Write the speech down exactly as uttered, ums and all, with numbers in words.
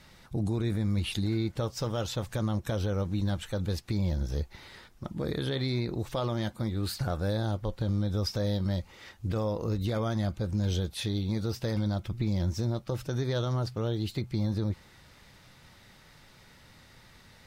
u góry wymyśli, to co Warszawka nam każe robić na przykład bez pieniędzy. No bo jeżeli uchwalą jakąś ustawę, a potem my dostajemy do działania pewne rzeczy i nie dostajemy na to pieniędzy, no to wtedy wiadomo, sprawa, gdzieś tych pieniędzy